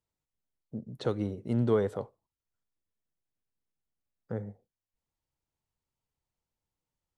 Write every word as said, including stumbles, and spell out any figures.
음 저기 인도에서. 네.